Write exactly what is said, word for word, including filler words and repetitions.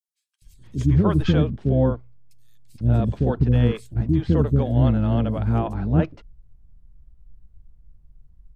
If you've heard the show before, uh, before today, I do sort of go on and on about how I liked